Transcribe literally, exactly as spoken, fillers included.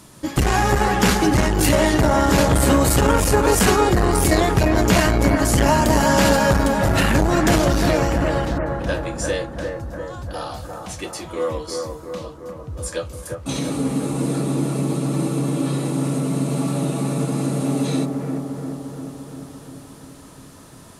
That being said, uh, let's get two girls. Let's go. Let's go.